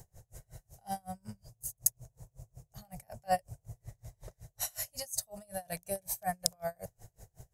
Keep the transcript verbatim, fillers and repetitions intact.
um, Hanukkah, but he just told me that a good friend of ours